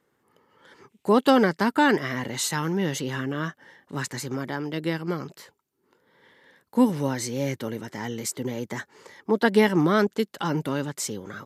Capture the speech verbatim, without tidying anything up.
Kotona takan ääressä on myös ihanaa, vastasi Madame de Guermantes. Courvoisiers olivat ällistyneitä, mutta Guermantit antoivat siunauksen.